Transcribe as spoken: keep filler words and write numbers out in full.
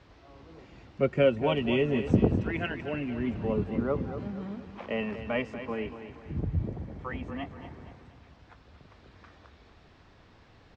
Because what it is, it's three hundred twenty degrees below zero, mm-hmm. and it's basically freezing it.